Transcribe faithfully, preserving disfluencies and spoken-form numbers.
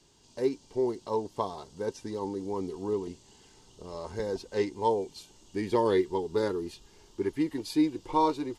eight point oh five. That's the only one that really uh, has eight volts. These are eight volt batteries. But if you can see the positive